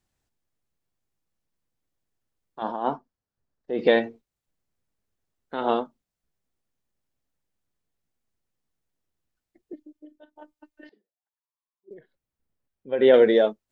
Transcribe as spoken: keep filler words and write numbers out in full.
हाँ हाँ। ठीक है। हाँ हाँ। बढ़िया बढ़िया।